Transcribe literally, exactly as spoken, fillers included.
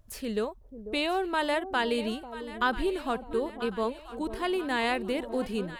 ছিল পেয়োরমালার পালেরি, আভিনহট্ট এবং কুথালি নায়ারদের অধীন।